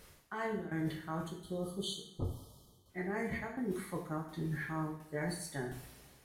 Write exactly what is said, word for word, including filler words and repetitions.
I learned how to 做护士, and I haven't forgotten how that's done.